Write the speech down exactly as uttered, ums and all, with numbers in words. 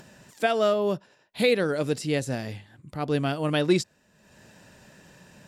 fellow hater of the T S A. Probably my one of my least